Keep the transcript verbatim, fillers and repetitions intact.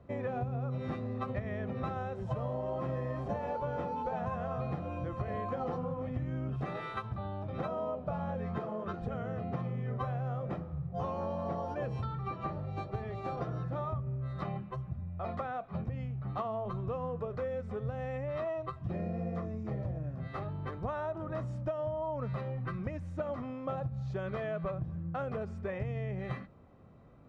up, and my soul is heaven bound. There ain't no use, nobody gonna turn me around. Oh, listen, they gonna talk about me all over this land. Yeah, yeah. And why do they stone me so much? I never understand.